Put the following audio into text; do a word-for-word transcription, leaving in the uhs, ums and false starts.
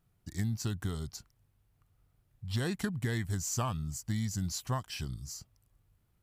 into good. Jacob gave his sons these instructions.